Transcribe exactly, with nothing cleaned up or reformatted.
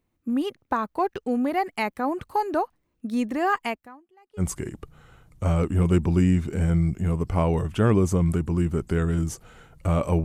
ᱢᱤᱫ ᱯᱟᱠᱚᱴ ᱩᱢᱮᱨᱟᱱ ᱮᱠᱟᱣᱩᱱᱴ ᱠᱷᱚᱱ ᱫᱚ ᱜᱤᱫᱽᱨᱟᱹᱣᱟᱜ ᱮᱠᱟᱣᱩᱱᱴ ᱞᱟᱹᱜᱤᱫ landscape. Uh, you know, they believe in, you know, the power of journalism. They believe that there is uh, a